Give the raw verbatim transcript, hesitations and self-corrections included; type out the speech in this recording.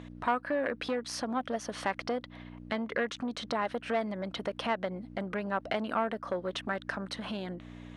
Parker appeared somewhat less affected and urged me to dive at random into the cabin and bring up any article which might come to hand.